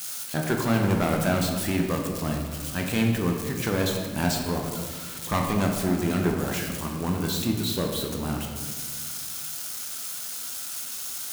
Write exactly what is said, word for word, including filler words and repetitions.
After climbing about a thousand feet above the plain, I came to a picturesque mass of rock, cropping up through the underbrush on one of the steepest slopes of the mountain.